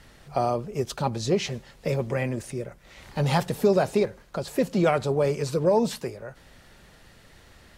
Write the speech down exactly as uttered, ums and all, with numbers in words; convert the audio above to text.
of its composition, they have a brand new theater. And they have to fill that theater, because fifty yards away is the Rose Theater.